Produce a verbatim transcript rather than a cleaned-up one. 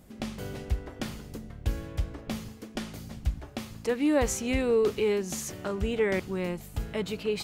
W S U is a leader with education